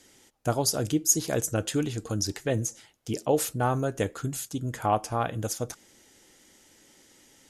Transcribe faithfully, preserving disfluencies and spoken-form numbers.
Daraus ergibt sich als natürliche Konsequenz die Aufnahme der künftigen Charta in das Vertragswerk.